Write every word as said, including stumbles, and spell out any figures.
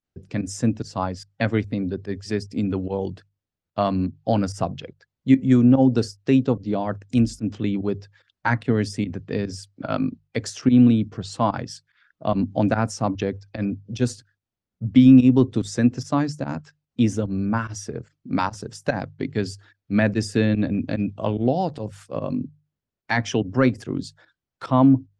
that can synthesize everything that exists in the world um, on a subject. You, you know the state of the art instantly with accuracy that is um, extremely precise um, on that subject, and just being able to synthesize that is a massive, massive step, because medicine and, and a lot of um, actual breakthroughs come